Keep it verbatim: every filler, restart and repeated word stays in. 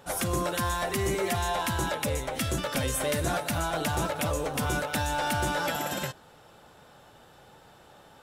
सुनारिया गे कैसे रखला कौ भाता।